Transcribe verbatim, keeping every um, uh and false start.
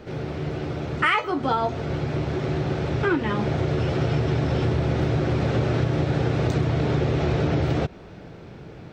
I have a bow. I don't know.